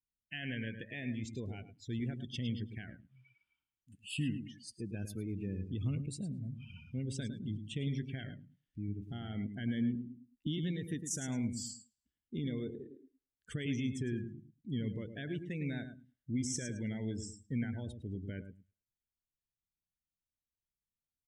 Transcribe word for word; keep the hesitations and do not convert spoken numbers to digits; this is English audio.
and then at the end you still have it. So you have to change your carrot. Huge. That's what you did. Yeah, one hundred percent, man. one hundred percent. You change your carrot. Beautiful. Um, and then even if it sounds, you know, crazy to, you know, but everything that we said when I was in that hospital bed,